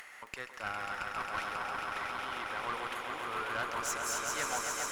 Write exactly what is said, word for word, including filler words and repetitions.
Enquête à un moyen. Et ben, on le retrouve là dans cette sixième enquête.